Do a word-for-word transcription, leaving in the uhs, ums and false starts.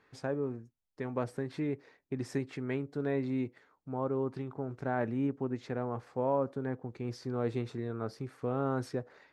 sabe? Eu tenho bastante aquele sentimento, né, de uma hora ou outra encontrar ali, poder tirar uma foto, né, com quem ensinou a gente ali na nossa infância.